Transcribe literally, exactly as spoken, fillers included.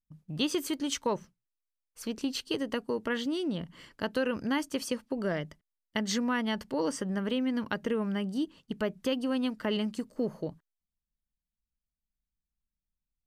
Десять светлячков». Светлячки — это такое упражнение, которым Настя всех пугает. Отжимание от пола с одновременным отрывом ноги и подтягиванием коленки к уху.